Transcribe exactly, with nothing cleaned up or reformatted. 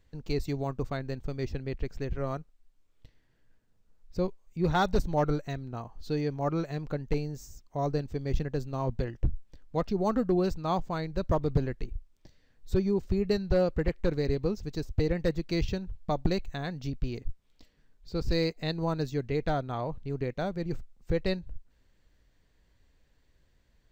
in case you want to find the information matrix later on. So you have this model M now. So your model M contains all the information. It is now built. What you want to do is now find the probability. So you feed in the predictor variables, which is parent education, public, and G P A. So say N one is your data now, new data, where you fit in